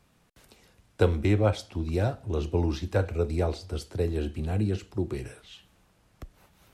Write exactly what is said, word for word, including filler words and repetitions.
També va estudiar les velocitats radials d'estrelles binàries properes.